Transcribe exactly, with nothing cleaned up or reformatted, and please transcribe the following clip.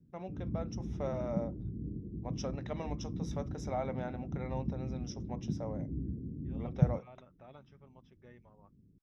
احنا ممكن بقى نشوف آه، ماتش، نكمل ماتشات تصفيات كأس العالم يعني. ممكن انا وانت ننزل نشوف ماتش سوا يعني، ولا يلا انت ايه بينا، رأيك؟ تعالى تعالى نشوف الماتش الجاي مع بعض.